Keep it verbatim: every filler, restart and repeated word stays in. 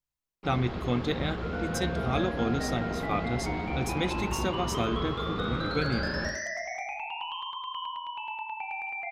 Damit konnte er die zentrale Rolle seines Vaters als mächtigster Vasall der Krone übernehmen.